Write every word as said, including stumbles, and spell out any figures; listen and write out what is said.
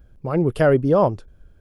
Mine would carry beyond.